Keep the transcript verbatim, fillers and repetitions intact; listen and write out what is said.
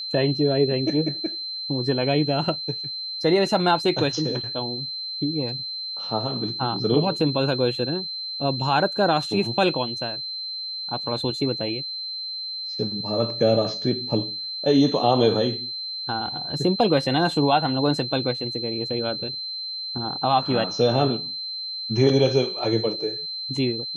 Thank you भाई, thank you. मुझे लगा ही था। चलिए वैसे अब मैं आपसे एक क्वेश्चन अच्छा। पूछता हूँ, ठीक है? हाँ हाँ बिल्कुल हाँ, जरूर। बहुत सिंपल सा क्वेश्चन है। अ, भारत का राष्ट्रीय हम्म, फल कौन सा है? आप थोड़ा सोचिए, बताइए। अच्छा, भारत का राष्ट्रीय फल। अ, ये तो आम है भाई। हाँ, सिंपल क्वेश्चन है ना, शुरुआत हम लोगों ने सिंपल क्वेश्चन से करी है, सही बात है। हाँ, अब आपकी हाँ बारी। सर हाँ, धीरे धीरे से आगे बढ़ते हैं। जी।